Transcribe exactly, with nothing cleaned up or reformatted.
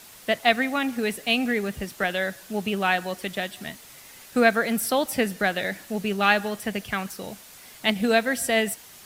that everyone who is angry with his brother will be liable to judgment. Whoever insults his brother will be liable to the council, and whoever says